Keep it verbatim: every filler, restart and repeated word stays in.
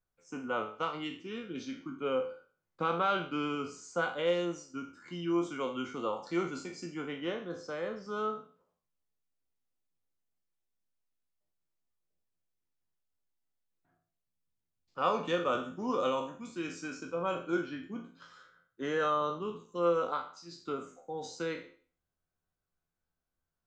C'est de la variété, mais j'écoute euh, pas mal de Saez, de Trio, ce genre de choses. Alors Trio, je sais que c'est du reggae, mais Saez... euh, Ah ok, bah du coup, alors du coup c'est c'est- c'est pas mal eux que j'écoute. Et un autre euh, artiste français